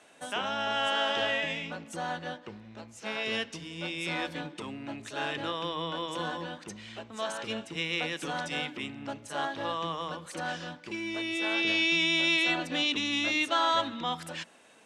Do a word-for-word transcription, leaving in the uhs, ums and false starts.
Hört ihr in dunkler Nacht, was kommt her durch die Winterpracht? Kommt mit Übermacht.